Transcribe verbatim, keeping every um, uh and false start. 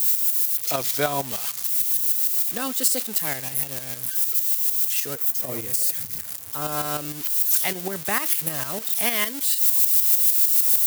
of Velma. No, just sick and tired. I had a short Oh, yes. Yeah. Um, and we're back now, and